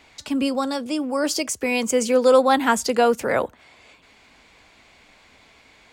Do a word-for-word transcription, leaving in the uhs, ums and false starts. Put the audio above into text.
can be one of the worst experiences your little one has to go through.